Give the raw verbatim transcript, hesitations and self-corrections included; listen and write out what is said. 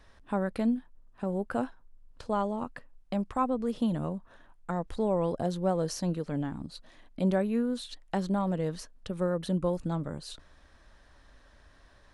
Hurricane, Hauka, Tlaloc, and probably Hino are plural as well as singular nouns, and are used as nominatives to verbs in both numbers.